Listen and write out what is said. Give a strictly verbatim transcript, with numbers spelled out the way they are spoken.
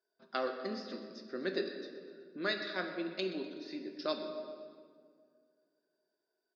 our instruments permitted it, might have been able to see the trouble.